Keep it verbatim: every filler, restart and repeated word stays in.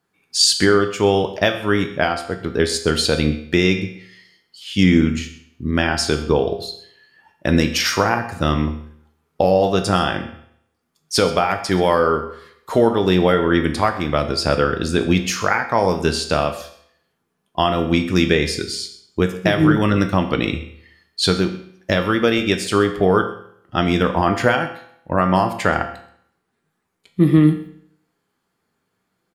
spiritual, every aspect of this. They're setting big, huge, massive goals, and they track them all the time. So back to our quarterly, why we're even talking about this, Heather, is that we track all of this stuff on a weekly basis with mm-hmm. everyone in the company, so that everybody gets to report, I'm either on track or I'm off track. Mm-hmm.